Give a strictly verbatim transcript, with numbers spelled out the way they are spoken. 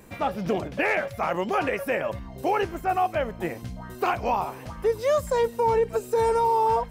Socks is doing their Cyber Monday sale. forty percent off everything, site-wide. Did you say forty percent off?